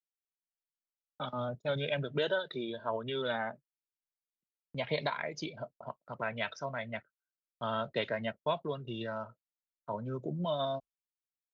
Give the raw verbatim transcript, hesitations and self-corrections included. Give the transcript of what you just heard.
Ờ, theo như em được biết á, thì hầu như là nhạc hiện đại ấy chị, hoặc, hoặc hoặc là nhạc sau này, nhạc ờ, kể cả nhạc pop luôn thì ờ, hầu như cũng ờ,